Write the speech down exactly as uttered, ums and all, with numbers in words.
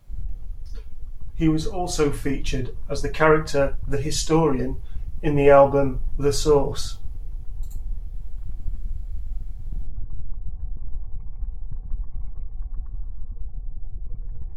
He was also featured as the character The Historian in the album The Source.